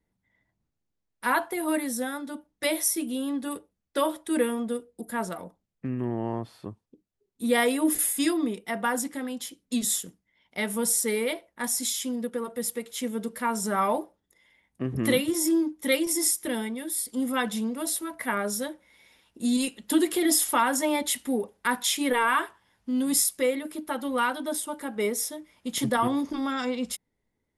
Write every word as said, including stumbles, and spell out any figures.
aterrorizando, perseguindo, torturando o casal. Nossa. E aí o filme é basicamente isso. É você assistindo pela perspectiva do casal, Uhum. três, em- três estranhos invadindo a sua casa e tudo que eles fazem é tipo atirar no espelho que tá do lado da sua cabeça e te dar Uhum. um- uma,